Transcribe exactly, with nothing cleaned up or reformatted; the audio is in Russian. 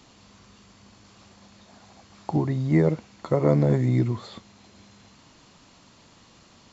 курьер коронавирус